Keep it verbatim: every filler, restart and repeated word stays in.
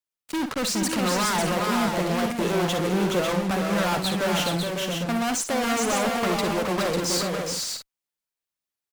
Few persons can arrive at anything like the age of Ego by mere observation, unless they are well acquainted with the race.